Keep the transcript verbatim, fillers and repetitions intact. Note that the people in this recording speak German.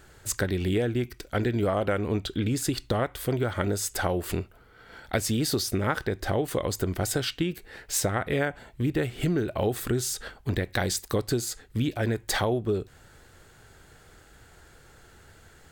Das Galiläa liegt an den Jordan und ließ sich dort von Johannes taufen. Als Jesus nach der Taufe aus dem Wasser stieg, sah er, wie der Himmel aufriss und der Geist Gottes wie eine Taube